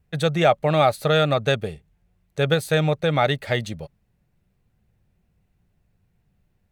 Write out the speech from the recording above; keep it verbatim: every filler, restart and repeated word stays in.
ଯଦି ଆପଣ ଆଶ୍ରୟ ନ ଦେବେ, ତେବେ ସେ ମୋତେ ମାରି ଖାଇଯିବ ।